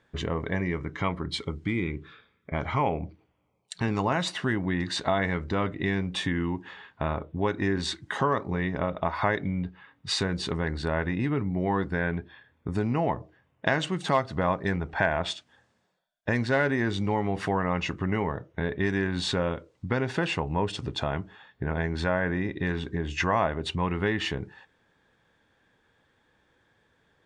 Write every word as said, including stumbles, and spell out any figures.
of any of the comforts of being at home. And in the last three weeks, I have dug into uh, what is currently a, a heightened sense of anxiety, even more than the norm. As we've talked about in the past, anxiety is normal for an entrepreneur. It is uh, beneficial most of the time. You know, anxiety is, is drive, it's motivation.